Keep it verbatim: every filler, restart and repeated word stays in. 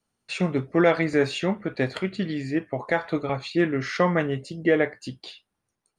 La notion de polarisation peut être utilisée pour cartographier le champ magnétique galactique.